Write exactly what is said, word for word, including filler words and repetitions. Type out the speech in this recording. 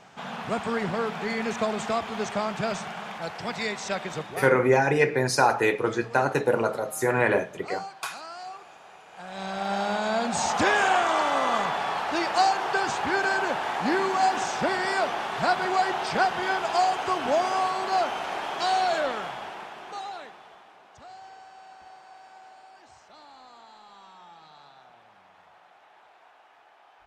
Referee Herb Dean has called a stop to this contest at twenty-eight seconds of... Ferroviarie pensate e progettate per la trazione elettrica. And still the undisputed U F C heavyweight champion of the world, Iron Mike Tyson.